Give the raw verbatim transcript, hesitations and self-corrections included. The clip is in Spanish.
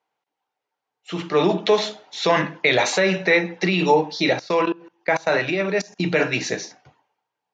Sus productos son el aceite, trigo, girasol, caza de liebres y perdices.